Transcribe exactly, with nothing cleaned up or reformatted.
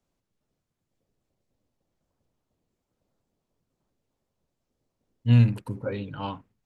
امم كوكايين اه.